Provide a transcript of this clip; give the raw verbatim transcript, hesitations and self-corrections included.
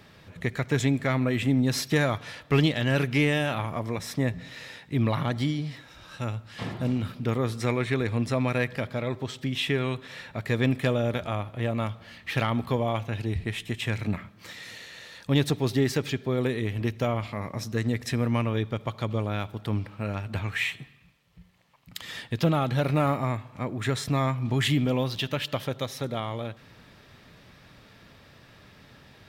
ke kateřinkám na Jižním Městě a plní energie a, a vlastně i mládí. Ten dorost založili Honza Marek a Karel Pospíšil a Kevin Keller a Jana Šrámková, tehdy ještě Černá. O něco později se připojili i Dita a Zdeněk Cimrmanovi, Pepa Kabele a potom další. Je to nádherná a, a úžasná boží milost, že ta štafeta se dále